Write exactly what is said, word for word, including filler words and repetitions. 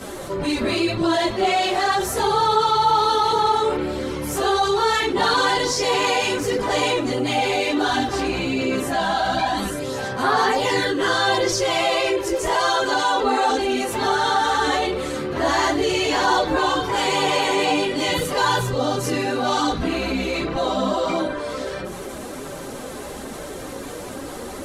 We reap what they have sown, so I'm not ashamed to claim the name of Jesus. I am not ashamed to tell the world he's mine. Gladly I'll proclaim this gospel to all people.